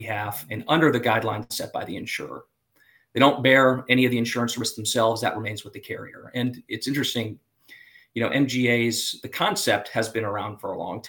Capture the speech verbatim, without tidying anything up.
behalf and under the guidelines set by the insurer. They don't bear any of the insurance risk themselves. That remains with the carrier. And it's interesting, you know, M G As, the concept has been around for a long